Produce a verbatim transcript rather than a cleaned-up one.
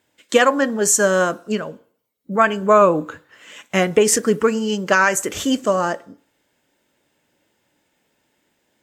Gettleman was, uh, you know, running rogue and basically bringing in guys that he thought